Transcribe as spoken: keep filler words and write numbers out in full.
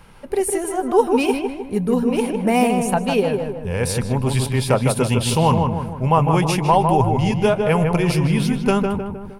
Você precisa dormir e dormir bem, sabia? É, segundo os especialistas em sono, uma noite mal dormida é um prejuízo e tanto.